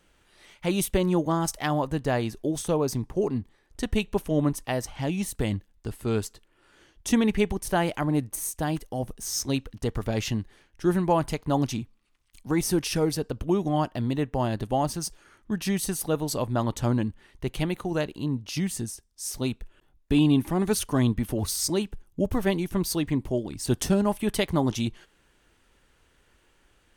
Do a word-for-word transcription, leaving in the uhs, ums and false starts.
How you spend your last hour of the day is also as important to peak performance as how you spend the first. Too many people today are in a state of sleep deprivation driven by technology. Research shows that the blue light emitted by our devices reduces levels of melatonin, the chemical that induces sleep. Being in front of a screen before sleep will prevent you from sleeping poorly, so turn off your technology.